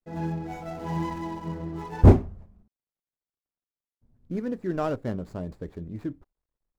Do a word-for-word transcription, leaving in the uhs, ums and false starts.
Even if you're not a fan of science fiction, you should